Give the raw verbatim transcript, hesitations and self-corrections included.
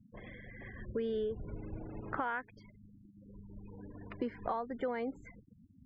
We caulked all the joints